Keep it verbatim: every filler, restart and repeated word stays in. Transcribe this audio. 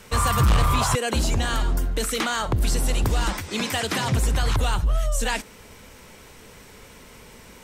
Pensava que era fixe ser original. Pensei mal, fiz a ser igual. Imitar o tal para ser tal e qual. Será que